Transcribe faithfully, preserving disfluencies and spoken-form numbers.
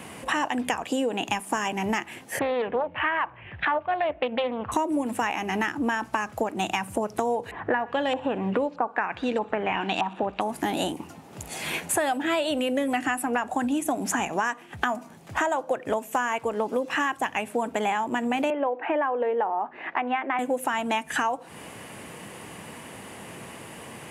ภาพอันเก่าที่อยู่ในแอปไฟล์นั้นน่ะคือรูปภาพเขาก็เลยไปดึงข้อมูลไฟล์อันนั้นน่ะมาปรากฏในแอปโฟโต้เราก็เลยเห็นรูปเก่าๆที่ลบไปแล้วในแอปโฟโต้นั่นเองเสริมให้อีกนิดนึงนะคะสำหรับคนที่สงสัยว่าเอาถ้าเรากดลบไฟล์กดลบรูปภาพจาก iPhone ไปแล้วมันไม่ได้ลบให้เราเลยเหรออันนี้ในทูไฟล์ Mac เขา